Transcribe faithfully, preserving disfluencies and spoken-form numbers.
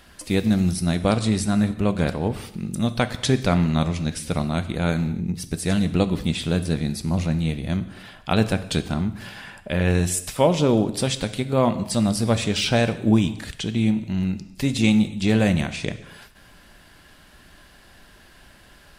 Jest jednym z najbardziej znanych blogerów. No tak czytam na różnych stronach. Ja specjalnie blogów nie śledzę, więc może nie wiem, ale tak czytam. Stworzył coś takiego, co nazywa się Share Week, czyli tydzień dzielenia się.